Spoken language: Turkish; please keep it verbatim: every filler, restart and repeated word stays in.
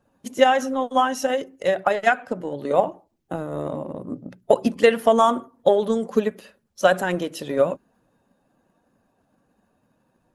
İhtiyacın olan şey e, ayakkabı oluyor. Ee, o ipleri falan olduğun kulüp zaten getiriyor.